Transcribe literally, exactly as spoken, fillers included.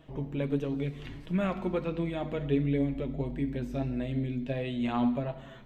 To play पे जाओगे तो मैं आपको बता दूं यहाँ पर ड्रीम इलेवन पर कोई भी पैसा नहीं मिलता है। यहाँ पर